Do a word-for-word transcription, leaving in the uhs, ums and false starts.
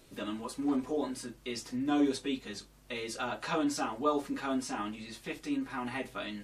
And what's more important to, is to know your speakers. Is uh, Cohen Sound, Well from Cohen Sound uses fifteen pound headphones